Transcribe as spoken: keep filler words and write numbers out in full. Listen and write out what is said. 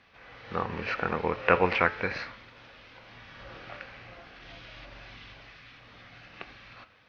Now I'm just gonna go double check this.